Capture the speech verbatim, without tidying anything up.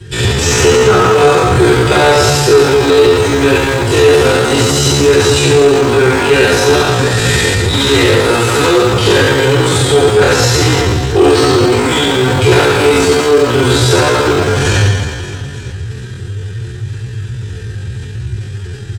C'est un pas que passe l'humanité à des situations de Gaza. Hier, un fort camion sont passés. Aujourd'hui, une cargaison de sable.